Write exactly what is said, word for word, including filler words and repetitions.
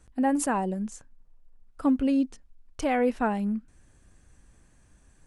And then silence. Complete, terrifying